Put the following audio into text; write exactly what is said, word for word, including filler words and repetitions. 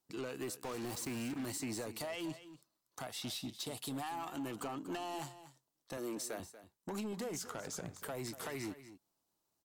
look, this boy Messi, Messi's okay. Perhaps you should check him out. And they've gone, nah, don't think so. What can you do? It's crazy. Crazy, crazy.